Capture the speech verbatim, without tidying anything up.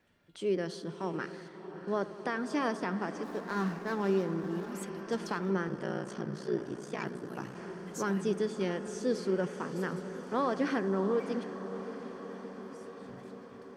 剧的时候嘛，我当下的想法就是啊，让我远离这繁忙的城市一下子吧，忘记这些世俗的烦恼，然后我就很融入进去。